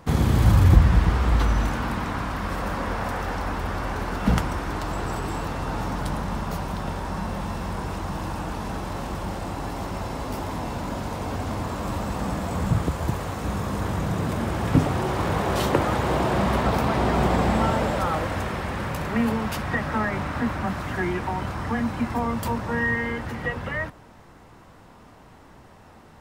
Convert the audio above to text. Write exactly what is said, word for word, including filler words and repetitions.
Christmas tree on twenty-fourth of uh, December.